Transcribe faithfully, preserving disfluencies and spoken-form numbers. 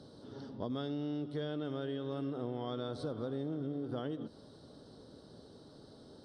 ومن كان مريضا أو على سفر فعد